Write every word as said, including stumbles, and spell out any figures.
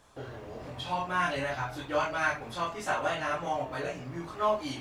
โอ้โหผมชอบมากเลยนะครับสุดยอดมากผมชอบที่สระว่ายน้ำมองออกไปแล้วเห็นวิวข้างนอกอีก